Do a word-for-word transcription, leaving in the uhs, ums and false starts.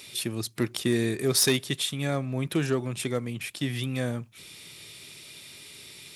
porque eu sei que tinha muito jogo antigamente que vinha